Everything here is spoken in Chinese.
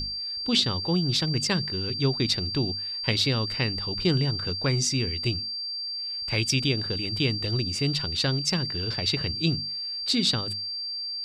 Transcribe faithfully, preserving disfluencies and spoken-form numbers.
不少供应商的价格优惠程度还是要看投片量和关系而定。台积电和联电等领先厂商价格还是很硬，至少